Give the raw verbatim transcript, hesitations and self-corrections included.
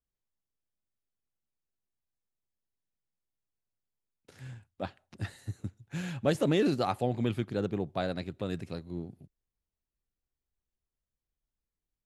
Ah. Mas também a forma como ele foi criado pelo pai lá naquele planeta que, lá, que o-